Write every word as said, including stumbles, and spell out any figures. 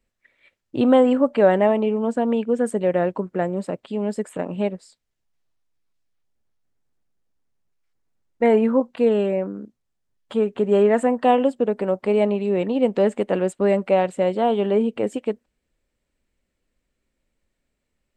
Y me dijo que van a venir unos amigos a celebrar el cumpleaños aquí, unos extranjeros. Me dijo que, mm, que quería ir a San Carlos, pero que no querían ir y venir, entonces que tal vez podían quedarse allá. Yo le dije que sí, que